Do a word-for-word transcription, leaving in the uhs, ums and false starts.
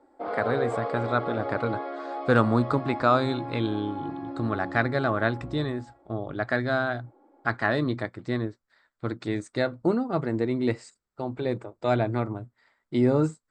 carrera y sacas rápido la carrera. Pero muy complicado el, el, como la carga laboral que tienes o la carga académica que tienes. Porque es que a- uno, aprender inglés completo, todas las normas. Y dos,